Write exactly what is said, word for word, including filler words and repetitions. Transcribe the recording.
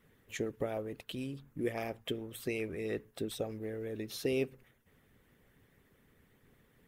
your private key. You have to save it to somewhere really safe.